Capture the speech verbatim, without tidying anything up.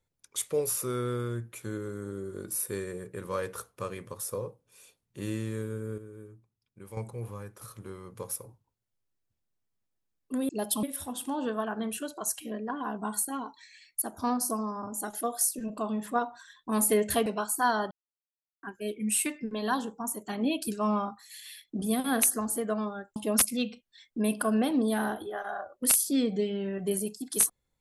Je pense euh, que c'est, elle va être Paris-Barça et euh, le vainqueur va être le Barça. Oui, la Champions League, franchement, je vois la même chose parce que là, le Barça, ça prend son, sa force, encore une fois. On sait très bien que le Barça avait une chute, mais là, je pense cette année qu'ils vont bien se lancer dans la Champions League. Mais quand même, il y a, il y a aussi des, des équipes qui sont